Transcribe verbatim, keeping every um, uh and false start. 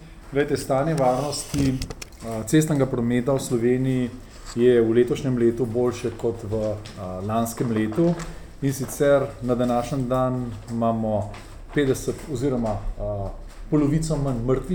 Glejte, stanje varnosti cestnega prometa v Sloveniji je v letošnjem letu boljše kot v lanskem letu. In sicer na današnji dan imamo petdeset oziroma polovico manj mrtvih